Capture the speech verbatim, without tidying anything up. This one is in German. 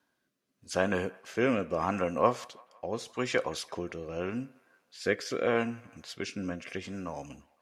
Seine Filme behandeln oft Ausbrüche aus kulturellen, sexuellen und zwischenmenschlichen Normen.